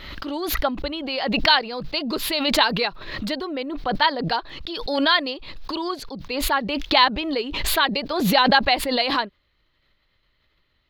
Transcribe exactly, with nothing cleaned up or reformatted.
Cruise company ਦੇ ਅਧਿਕਾਰੀਆਂ ਉੱਤੇ ਗੁੱਸੇ ਵਿੱਚ ਆ ਗਿਆ ਜਦੋਂ ਮੈਨੂੰ ਪਤਾ ਲੱਗਾ ਕਿ ਉਨ੍ਹਾਂ ਨੇ ਕਰੂਜ਼ ਉੱਤੇ ਸਾਡੇ ਕੈਬਿਨ ਲਈ ਸਾਡੇ ਤੋਂ ਜ਼ਿਆਦਾ ਪੈਸੇ ਲਏ ਹਨ।